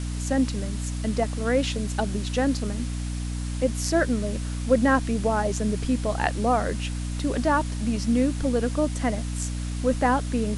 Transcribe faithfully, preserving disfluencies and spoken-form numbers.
sentiments, and declarations of these gentlemen, it certainly would not be wise in the people at large to adopt these new political tenets without being